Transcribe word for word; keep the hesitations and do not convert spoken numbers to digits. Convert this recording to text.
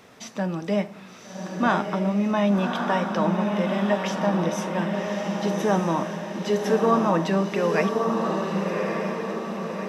したので、まあ、あのお見舞いに行きたいと思って連絡したんですが、実はもう術後の状況が